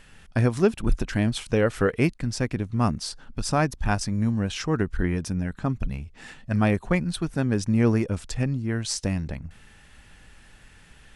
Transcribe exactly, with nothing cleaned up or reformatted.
I have lived with the tramps there for eight consecutive months, besides passing numerous shorter periods in their company, and my acquaintance with them is nearly of ten years' standing.